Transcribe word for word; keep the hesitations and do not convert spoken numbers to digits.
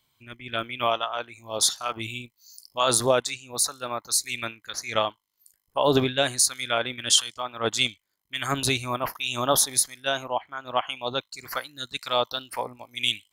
नबील अमीन व अला आलिहि व अस्हाबिहि व अज़वाजिहि व सल्लम तस्लीमन कसीरा। अऊज़ु बिल्लाहि समील अलीम मिनश शैतानिर रजीम मिन हमज़िहि व नफ़्ख़िहि व नफ़्सिहि बिस्मिल्लाहिर रहमानिर रहीम। वज़क्किर फ़इन्न ज़िक्रा तनफ़उल मुमिनीन।